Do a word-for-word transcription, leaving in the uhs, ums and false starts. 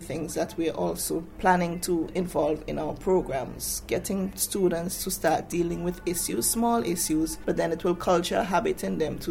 things that we're also planning to involve in our programs, getting students to start dealing with issues, small issues, but then it will culture a habit in them to